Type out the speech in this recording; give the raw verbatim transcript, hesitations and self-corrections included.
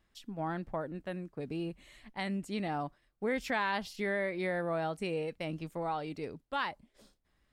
more important than Quibi. And, you know, we're trash. You're, you're royalty. Thank you for all you do. But